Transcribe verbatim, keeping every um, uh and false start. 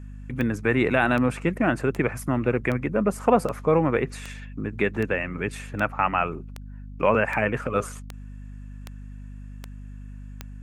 بالنسبه لي لا، انا مشكلتي مع انشيلوتي بحس ان هو مدرب جامد جدا، بس خلاص افكاره ما بقتش متجدده، يعني ما بقتش نافعه مع ال- الوضع الحالي خلاص.